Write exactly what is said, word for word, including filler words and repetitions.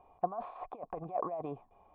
I must skip and get ready.